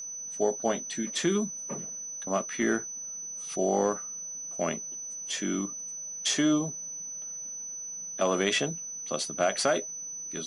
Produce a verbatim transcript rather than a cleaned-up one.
four point two two, come up here, four point two two, elevation plus the back sight